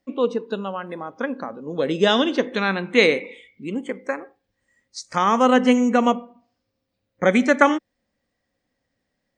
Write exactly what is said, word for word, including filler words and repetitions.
తో చెప్తున్న వాడిని మాత్రం కాదు, నువ్వు అడిగావని చెప్తున్నానంతే. విను చెప్తాను. స్థావర జంగమ ప్రవితతం